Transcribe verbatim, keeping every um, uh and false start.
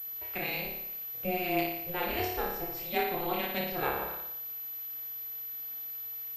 cree que la vida es tan sencilla como ella ha hecho la boda.